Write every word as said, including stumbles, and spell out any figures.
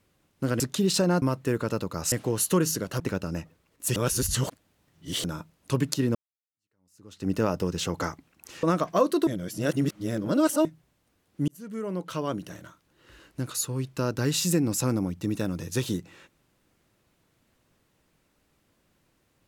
なんかね、すっきりしたいなと待っている方とか、ね、こうストレスが溜まっている方はね、ぜひいいなとびっきりの時間を過ごしてみてはどうでしょうか。なんかアウトドアの水風呂の川みたいな、なんかそういった大自然のサウナも行ってみたいので、ぜひ